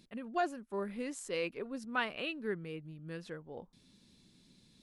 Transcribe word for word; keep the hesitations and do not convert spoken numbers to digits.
And it wasn't for his sake, it was my anger made me miserable.